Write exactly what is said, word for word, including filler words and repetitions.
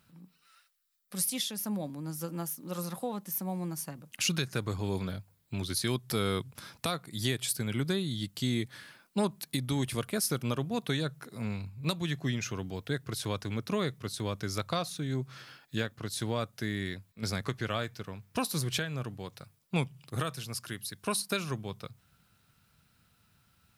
простіше самому, на, на, розраховувати самому на себе. Що для тебе головне в музиці? От так, є частина людей, які ну, от ідуть в оркестр на роботу, як на будь-яку іншу роботу. Як працювати в метро, як працювати за касою, як працювати, не знаю, копірайтером. Просто звичайна робота. Ну, грати ж на скрипці. Просто теж робота.